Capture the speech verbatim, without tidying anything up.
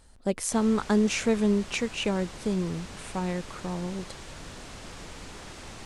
Like some unshriven churchyard thing, Friar crawled.